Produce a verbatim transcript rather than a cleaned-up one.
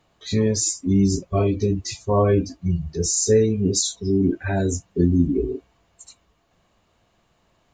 Chris is identified in the same school as Belial.